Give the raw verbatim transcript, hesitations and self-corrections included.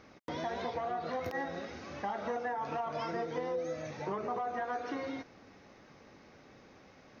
করার জন্য তার জন্য আমরা আপনাদেরকে ধন্যবাদ জানাচ্ছি।